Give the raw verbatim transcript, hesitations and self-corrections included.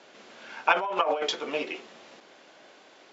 I'm on my way to the meeting.